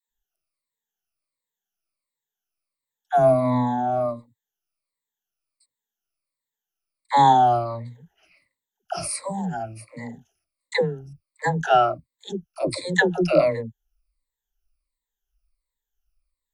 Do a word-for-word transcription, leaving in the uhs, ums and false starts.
ああ、ああ、あ、そうなんですね。でも、なんか、いっこ聞いたことがある